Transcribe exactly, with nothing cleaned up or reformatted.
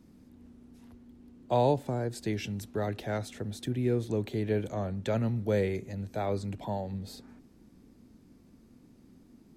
All five stations broadcast from studios located on Dunham Way in Thousand Palms.